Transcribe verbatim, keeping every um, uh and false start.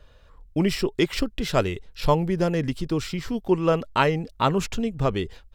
উনিশশো একষট্টি সালে সংবিধানে লিখিত শিশু কল্যাণ আইন আনুষ্ঠানিকভাবে